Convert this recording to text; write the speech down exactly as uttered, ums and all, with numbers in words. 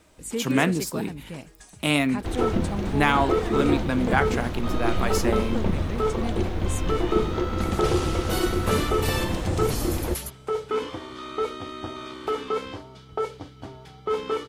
tremendously. And now let me let me backtrack into that by saying